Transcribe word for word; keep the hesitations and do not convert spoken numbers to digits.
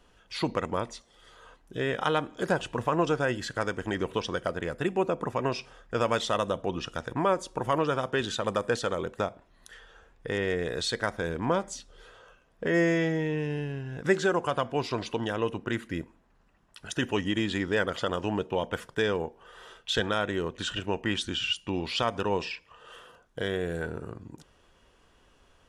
super match. Ε, αλλά εντάξει, προφανώς δεν θα έχει σε κάθε παιχνίδι οκτώ στα δεκατρία τρίποτα, προφανώς δεν θα βάζει σαράντα πόντους σε κάθε match, προφανώς δεν θα παίζει σαράντα τέσσερα λεπτά ε, σε κάθε match. Ε, δεν ξέρω κατά πόσον στο μυαλό του Πρίφτη στριφογυρίζει η ιδέα να ξαναδούμε το απευκταίο σενάριο της χρησιμοποίησης του Σαντ Ρος ε,